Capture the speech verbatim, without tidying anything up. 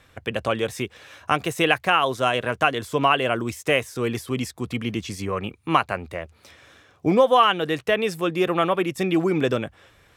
da togliersi, anche se la causa in realtà del suo male era lui stesso e le sue discutibili decisioni, ma tant'è. Un nuovo anno del tennis vuol dire una nuova edizione di Wimbledon.